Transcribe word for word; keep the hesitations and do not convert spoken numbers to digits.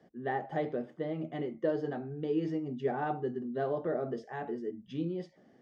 that type of thing, and it does an amazing job. The developer of this app is a genius.